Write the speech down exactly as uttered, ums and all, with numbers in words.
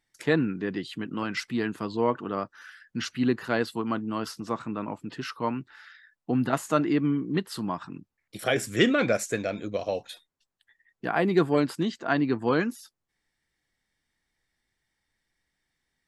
kennen, der dich mit neuen Spielen versorgt oder einen Spielekreis, wo immer die neuesten Sachen dann auf den Tisch kommen, um das dann eben mitzumachen. Die Frage ist, will man das denn dann überhaupt? Ja, einige wollen es nicht, einige wollen es.